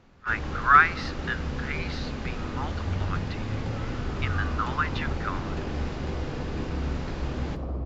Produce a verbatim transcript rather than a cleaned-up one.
May grace and peace be multiplied to you in the knowledge of God